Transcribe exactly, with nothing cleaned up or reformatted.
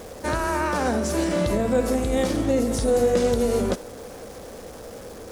Everything in between.